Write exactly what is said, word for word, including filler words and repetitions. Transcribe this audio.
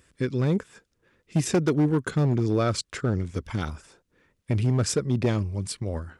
At length, he said that we were come to the last turn of the path, and he must set me down once more.